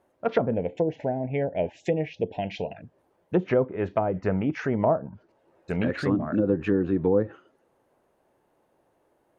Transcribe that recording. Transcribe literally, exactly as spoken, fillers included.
Let's jump into the first round here of Finish the Punchline. This joke is by Dimitri Martin. Dimitri Excellent. Martin. Another Jersey boy.